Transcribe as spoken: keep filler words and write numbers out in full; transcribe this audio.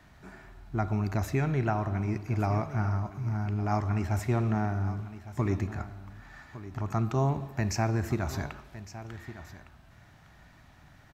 la comunicación y la, organi y la, uh, la organización uh, política. Por lo tanto, pensar, decir, hacer.